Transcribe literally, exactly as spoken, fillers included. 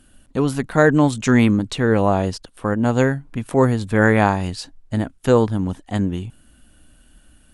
It was the cardinal's dream materialized for another before his very eyes, and it filled him with envy.